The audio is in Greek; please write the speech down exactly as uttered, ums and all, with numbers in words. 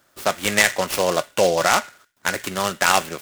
θα βγει νέα κονσόλα τώρα, ανακοινώνεται αύριο